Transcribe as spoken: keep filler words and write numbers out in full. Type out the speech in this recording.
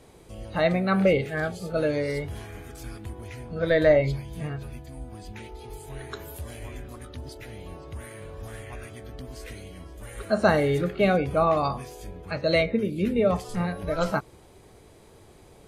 ใช้แมกนัมเบสนะครับมันก็เลยมันก็เลยแรงนะฮะถ้าใส่ลูกแก้วอีกก็อาจจะแรงขึ้นอีกนิดเดียวนะฮะแต่ก็สาม